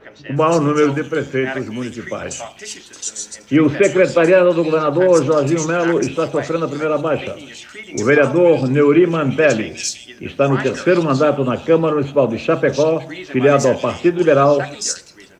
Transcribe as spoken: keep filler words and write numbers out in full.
o maior número de prefeitos municipais. E o secretariado do governador Jorginho Melo está sofrendo a primeira baixa. O vereador Neuri Mantelli está no terceiro mandato na Câmara Municipal de Chapecó, filiado ao Partido Liberal,